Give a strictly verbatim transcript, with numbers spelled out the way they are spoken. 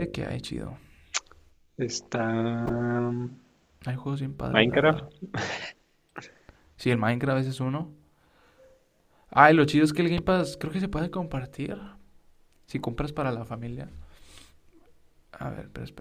¿Qué hay chido? Está... Hay juegos bien padres. Minecraft. Sí, el Minecraft ese es uno. Ah, y lo chido es que el Game Pass creo que se puede compartir si compras para la familia. A ver, pero espera.